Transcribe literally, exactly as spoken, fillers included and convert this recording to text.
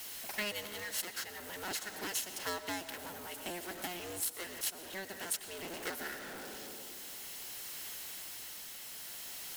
create an intersection of my most requested topic and one of my favorite things, and so you're the best community ever.